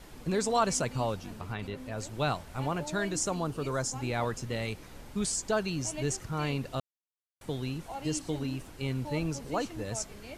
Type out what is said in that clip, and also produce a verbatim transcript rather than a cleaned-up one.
And there's a lot of psychology behind it as well. I want to turn to someone for the rest of the hour today who studies this kind of belief, disbelief in things like this,